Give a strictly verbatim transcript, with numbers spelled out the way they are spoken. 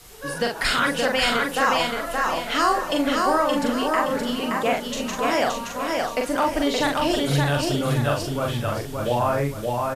The contraband itself. itself. How in the How world in do we ever even get to trial? trial? It's an open and shut case. Why? Why?